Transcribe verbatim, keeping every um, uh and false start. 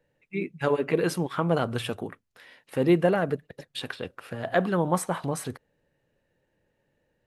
هو كان اسمه محمد عبد الشكور. فليه دلع بتاع شكشك. فقبل ما مسرح مصر